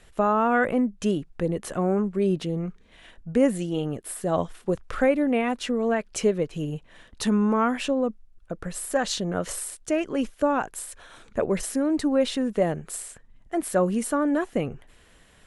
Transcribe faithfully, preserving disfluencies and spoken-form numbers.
far and deep in its own region, busying itself with preternatural activity to marshal a, a procession of stately thoughts that were soon to issue thence, and so he saw nothing.